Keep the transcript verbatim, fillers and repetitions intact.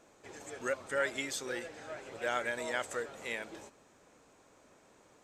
very easily without any effort, and